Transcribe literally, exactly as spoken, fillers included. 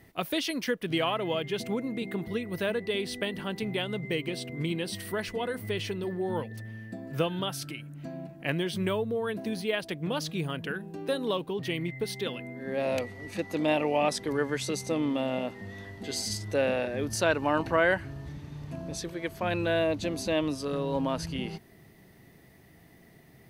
A fishing trip to the Ottawa just wouldn't be complete without a day spent hunting down the biggest, meanest freshwater fish in the world, the muskie. And there's no more enthusiastic muskie hunter than local Jamie Pastilli. We're uh, fit the Madawaska River system uh, just uh, outside of Arnprior. Let's see if we can find uh, Jim Salmon's uh, little muskie.